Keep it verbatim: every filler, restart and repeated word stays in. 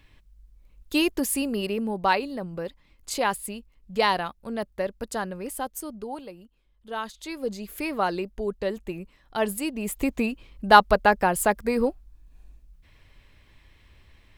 ਕੀ ਤੁਸੀਂ ਮੇਰੇ mobile number ਛਿਆਸੀ, ਗਿਆਰਾਂ, ਉਣੱਤਰ, ਪਚਾਨਵੇਂ, ਸੱਤ ਸੌ ਦੋ ਲਈ ਰਾਸ਼ਟਰੀ ਵਜੀਫੇ ਵਾਲੇ ਪੋਰਟਲ 'ਤੇ ਅਰਜ਼ੀ ਦੀ ਸਥਿਤੀ ਦਾ ਪਤਾ ਕਰ ਸਕਦੇ ਹੋ?